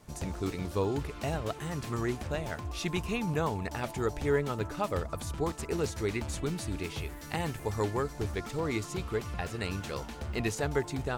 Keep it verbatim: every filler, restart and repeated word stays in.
including Vogue, Elle, and Marie Claire. She became known after appearing on the cover of Sports Illustrated swimsuit issue and for her work with Victoria's Secret as an angel. In December two thousand